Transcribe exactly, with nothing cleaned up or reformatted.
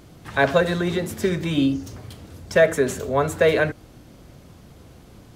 I pledge allegiance to thee, Texas, one state under